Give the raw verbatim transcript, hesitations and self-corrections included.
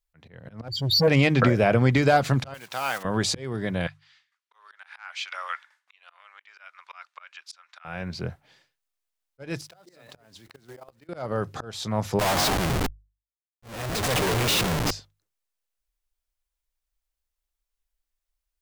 here, unless we're setting in to right. do that, and we do that from time to time, or we say we're gonna we're gonna hash it out, you know, and we do that in the black budget sometimes. Uh, but it's tough yeah. sometimes because we all do have our personal philosophy and expectations.